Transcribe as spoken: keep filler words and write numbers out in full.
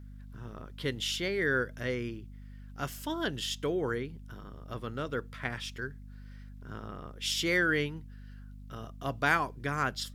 uh, can share a a fun story uh, of another pastor uh, sharing uh, about God's